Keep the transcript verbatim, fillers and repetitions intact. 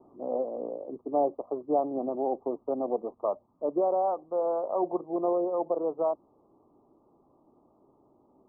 انتمایەکی حزبیان نیە، نە بۆ ئۆپۆزیسیۆن نە بۆ دەسەڵات. دیارە ئەو گردبوونەوەی ئەو بەڕێزان